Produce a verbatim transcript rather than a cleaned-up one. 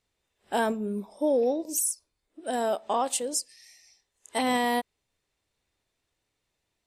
um, halls, uh, arches, and